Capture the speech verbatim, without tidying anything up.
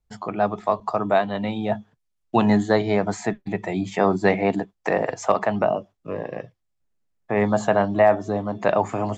كلها بتفكر بأنانية، وإن إزاي هي بس اللي تعيش، أو إزاي هي اللي ت- سواء كان بقى في في مثلا لعب زي ما أنت، أو في